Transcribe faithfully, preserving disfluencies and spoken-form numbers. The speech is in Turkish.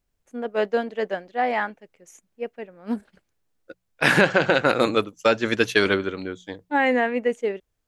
Aslında böyle döndüre döndüre ayağını takıyorsun. Yaparım onu. Anladım. Sadece vida çevirebilirim diyorsun ya. Aynen, bir de çevir.